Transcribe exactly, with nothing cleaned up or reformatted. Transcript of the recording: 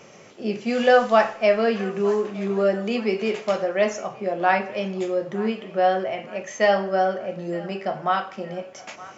If you love whatever you do, you will live with it for the rest of your life and you will do it well and excel well and you will make a mark in it.